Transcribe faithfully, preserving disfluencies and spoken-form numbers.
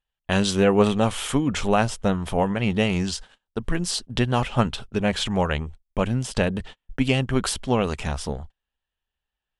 As there was enough food to last them for many days, the prince did not hunt the next morning, but instead began to explore the castle.